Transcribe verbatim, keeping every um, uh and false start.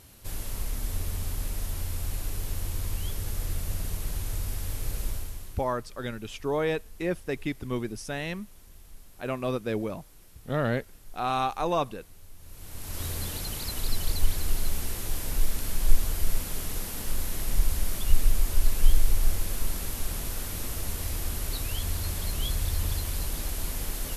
Parts are going to destroy it if they keep the movie the same. I don't know that they will. All right. Uh, I loved it.